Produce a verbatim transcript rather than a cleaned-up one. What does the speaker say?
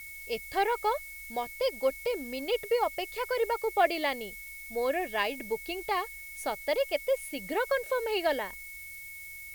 ଏଥରକ ମତେ ଗୋଟେ ମିନିଟ୍ ବି ଅପେକ୍ଷା କରିବାକୁ ପଡ଼ିଲାନି । ମୋର ରାଇଡ୍ ବୁକିଂଟା ସତରେ କେତେ ଶୀଘ୍ର କନଫର୍ମ ହେଇଗଲା!